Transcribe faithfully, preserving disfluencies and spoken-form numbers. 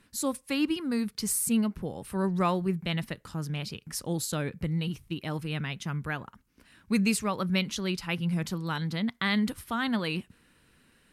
saw Phoebe move to Singapore for a role with Benefit Cosmetics, also beneath the L V M H umbrella, with this role eventually taking her to London and finally